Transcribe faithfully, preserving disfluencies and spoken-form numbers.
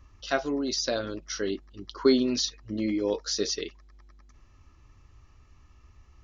Cavalry Cemetery in Queens, New York City.